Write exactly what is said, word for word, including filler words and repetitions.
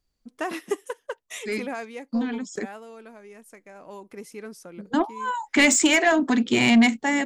Si los Sí, habías como no lo sé. comprado o los habías sacado o crecieron solos. No, Que crecieron porque en esta